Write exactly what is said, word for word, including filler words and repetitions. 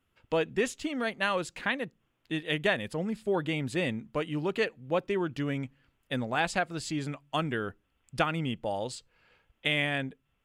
But this team right now is kind of, again, it's only four games in, but you look at what they were doing in the last half of the season under Donnie Meatballs, and